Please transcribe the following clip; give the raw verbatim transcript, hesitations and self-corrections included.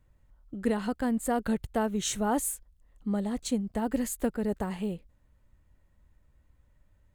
ग्राहकांचा घटता विश्वास मला चिंताग्रस्त करत आहे.